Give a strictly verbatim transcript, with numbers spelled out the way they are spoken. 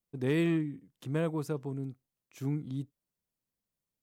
내일 기말고사 보는 중이